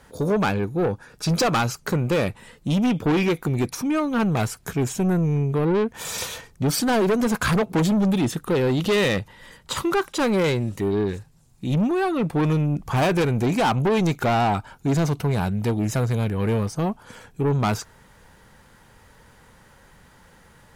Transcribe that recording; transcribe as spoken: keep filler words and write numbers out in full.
그거 말고 진짜 마스크인데 입이 보이게끔 이게 투명한 마스크를 쓰는 걸 뉴스나 이런 데서 간혹 보신 분들이 있을 거예요. 이게 청각장애인들 입 모양을 보는 봐야 되는데 이게 안 보이니까 의사소통이 안 되고 일상생활이 어려워서 이런 마스크